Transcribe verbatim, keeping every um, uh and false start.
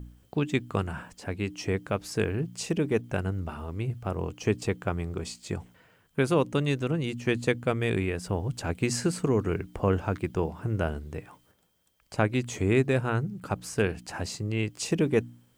꾸짖거나 자기 죄값을 치르겠다는 마음이 바로 죄책감인 것이지요. 그래서 어떤 이들은 이 죄책감에 의해서 자기 스스로를 벌하기도 한다는데요. 자기 죄에 대한 값을 자신이 치르겠다